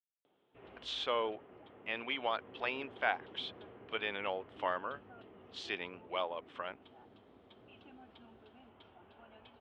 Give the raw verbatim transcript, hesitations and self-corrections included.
So, and we want plain facts. Put in an old farmer sitting well up front.